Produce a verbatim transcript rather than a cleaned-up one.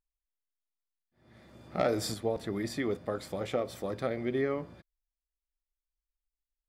Hi, this is Walter Weesey with Parks Fly Shop's Fly Tying video.